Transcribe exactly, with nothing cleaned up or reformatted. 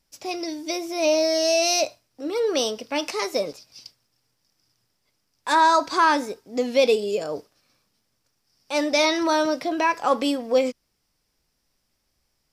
It's time to visit Ming Ming, my cousins. I'll pause the video. And then when we come back, I'll be with